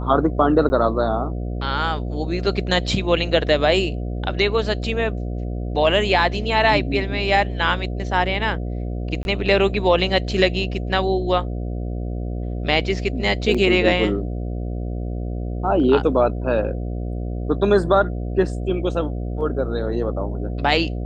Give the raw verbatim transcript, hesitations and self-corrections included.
हार्दिक पांड्या तो कराता है हाँ। हाँ वो भी तो कितना अच्छी बॉलिंग करता है भाई। अब देखो सच्ची में बॉलर याद ही नहीं आ रहा आईपीएल में यार, नाम इतने सारे हैं ना, कितने प्लेयरों की बॉलिंग अच्छी लगी, कितना वो हुआ, मैचेस कितने अच्छे खेले गए हैं। हाँ ये तो बात है। तो तुम इस बार किस टीम को सपोर्ट कर रहे हो ये बताओ मुझे भाई।